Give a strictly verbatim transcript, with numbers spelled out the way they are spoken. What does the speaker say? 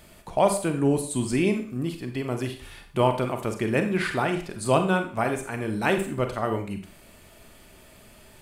kostenlos zu sehen, nicht indem man sich dort dann auf das Gelände schleicht, sondern weil es eine Live-Übertragung gibt.